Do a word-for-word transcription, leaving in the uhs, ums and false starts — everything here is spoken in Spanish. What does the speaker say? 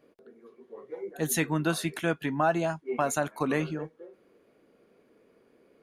El segundo ciclo de primaria pasa al colegio.